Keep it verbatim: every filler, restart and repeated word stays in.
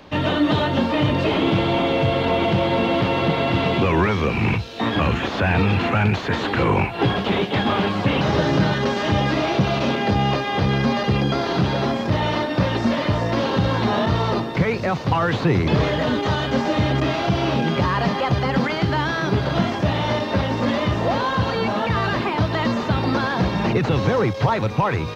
The rhythm of San Francisco. K F R C. Gotta get that rhythm. Oh, you gotta have that summer. It's a very private party.